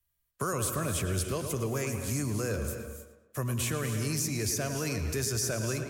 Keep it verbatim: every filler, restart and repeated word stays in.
Burroughs Furniture is built for the way you live. From ensuring easy assembly and disassembly